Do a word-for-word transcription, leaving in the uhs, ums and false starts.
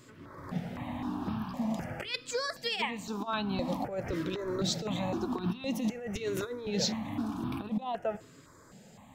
Предчувствие! Переживание какое-то, блин, ну что же это такое? девять один один, звонишь. Ребята.